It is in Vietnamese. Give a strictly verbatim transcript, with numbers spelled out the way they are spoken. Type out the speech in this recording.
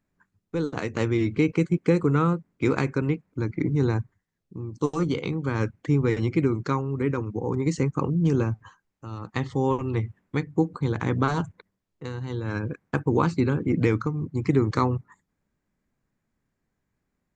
Với lại tại vì cái cái thiết kế của nó kiểu iconic, là kiểu như là ừ, tối giản và thiên về những cái đường cong để đồng bộ những cái sản phẩm như là ờ, iPhone này, MacBook hay là iPad, ờ, hay là Apple Watch gì đó thì đều có những cái đường cong.